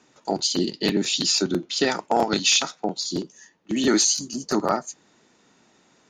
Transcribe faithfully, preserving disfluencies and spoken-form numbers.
Charpentier est le fils de Pierre-Henri Charpentier, lui aussi lithographe.